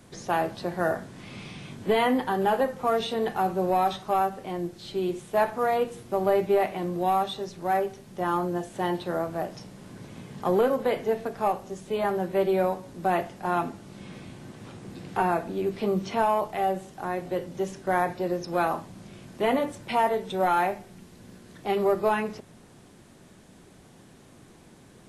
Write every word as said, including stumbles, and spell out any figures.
side to her. Then another portion of the washcloth, and she separates the labia and washes right down the center of it. A little bit difficult to see on the video, but um, uh, you can tell as I've described it as well. Then it's patted dry, and we're going to